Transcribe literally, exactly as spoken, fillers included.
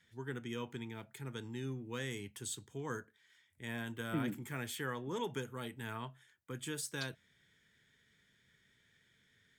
we're going to be opening up kind of a new way to support. And uh, mm. I can kind of share a little bit right now, but just that